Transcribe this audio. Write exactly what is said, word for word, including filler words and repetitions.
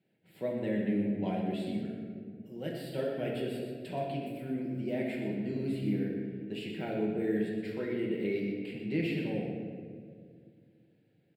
from their new wide receiver. Let's start by just talking through the actual news here. The Chicago Bears traded a conditional